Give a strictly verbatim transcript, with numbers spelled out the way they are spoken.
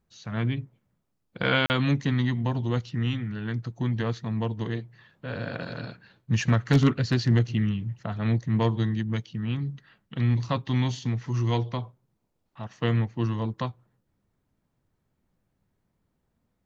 السنة دي. آه، ممكن نجيب برضه باك يمين، لأن أنت كوندي أصلا برضه إيه، آه، مش مركزه الأساسي باك يمين، فإحنا ممكن برضه نجيب باك يمين. إن خط النص مفهوش غلطة، حرفيا مفهوش غلطة.